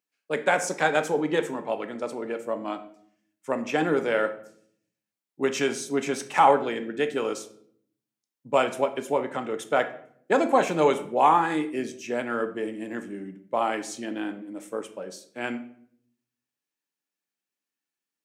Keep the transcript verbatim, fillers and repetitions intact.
Like that's the kind, that's what we get from Republicans. That's what we get from uh, from Jenner there, which is which is cowardly and ridiculous. But it's what it's what we come to expect. The other question though is why is Jenner being interviewed by C N N in the first place? And